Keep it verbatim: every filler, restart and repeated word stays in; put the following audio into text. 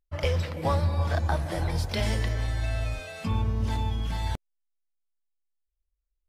If one of them is dead,